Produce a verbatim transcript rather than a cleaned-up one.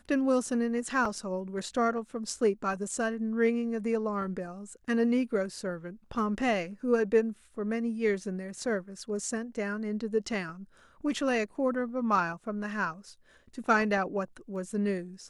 Captain Wilson and his household were startled from sleep by the sudden ringing of the alarm bells, and a negro servant, Pompey, who had been for many years in their service, was sent down into the town, which lay a quarter of a mile from the house, to find out what was the news.